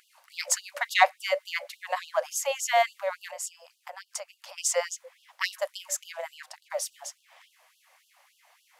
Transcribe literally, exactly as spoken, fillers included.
And so we projected the during the holiday season, we were going to see an uptick in cases after Thanksgiving and after Christmas.